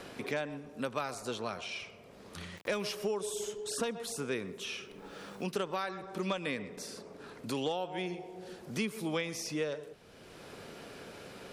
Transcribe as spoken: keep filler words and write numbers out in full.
na base das lajes. É um esforço sem precedentes, um trabalho permanente de lobby, de influência